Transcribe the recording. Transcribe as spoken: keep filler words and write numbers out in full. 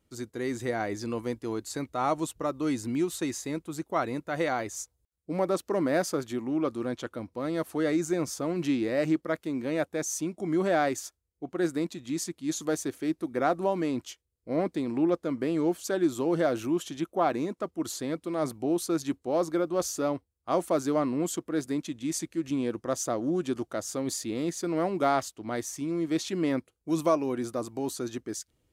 e três reais e noventa e oito centavos para dois mil seiscentos e quarenta reais. Uma das promessas de Lula durante a campanha foi a isenção de I R para quem ganha até cinco mil reais. O presidente disse que isso vai ser feito gradualmente. Ontem, Lula também oficializou o reajuste de quarenta por cento nas bolsas de pós-graduação. Ao fazer o anúncio, o presidente disse que o dinheiro para saúde, educação e ciência não é um gasto, mas sim um investimento. Os valores das bolsas de pesquisa